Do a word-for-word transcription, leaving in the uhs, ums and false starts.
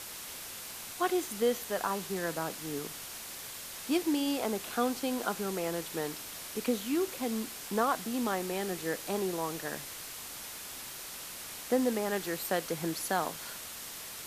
What is this that I hear about you? Give me an accounting of your management, because you cannot be my manager any longer." Then the manager said to himself,